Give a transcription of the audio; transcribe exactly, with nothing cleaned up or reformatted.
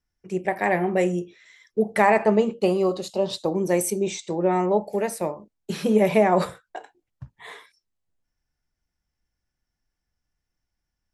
Curti pra caramba. E o cara também tem outros transtornos, aí se mistura, é uma loucura só. E é real.